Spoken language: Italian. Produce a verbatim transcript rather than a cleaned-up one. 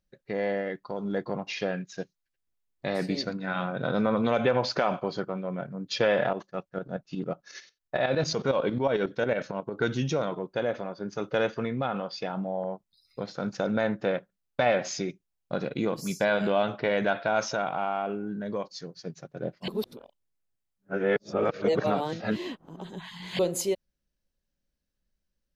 che con le conoscenze. Eh, Sì. bisogna, non, non- non abbiamo scampo, secondo me, non c'è altra alternativa. E adesso però il guaio è il telefono, perché oggigiorno col telefono, senza il telefono in mano, siamo sostanzialmente persi. Cioè, io mi perdo Sì. anche da casa al negozio senza E telefono. questo Adesso, no, considera